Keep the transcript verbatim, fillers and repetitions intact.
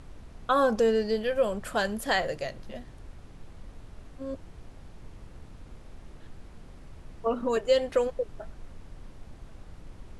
哦，对对对，这种川菜的感觉。嗯，我我今天中午